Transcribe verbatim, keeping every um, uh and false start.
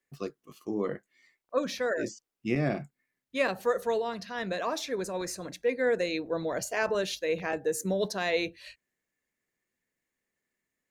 conflict before. Oh, sure. It's, yeah. Yeah, for, for a long time. But Austria was always so much bigger. They were more established. They had this multi